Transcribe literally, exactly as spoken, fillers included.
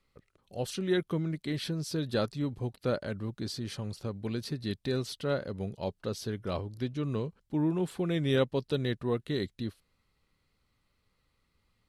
অস্ট্রেলিয়ার কমিউনিকেশনসের জাতীয় ভোক্তা অ্যাডভোকেসি সংস্থা বলেছে যে টেলস্ট্রা এবং অপটাসের গ্রাহকদের জন্য পুরনো ফোনের নিরাপত্তা নেটওয়ার্কে একটি